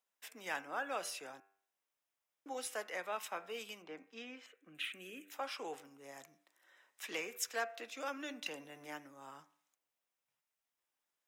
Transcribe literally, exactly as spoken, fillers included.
fünften Januar losgehen. Muss das ever verwegen dem Eis und Schnee verschoben werden. Vielleicht klappt es ja am neunzehnten Januar.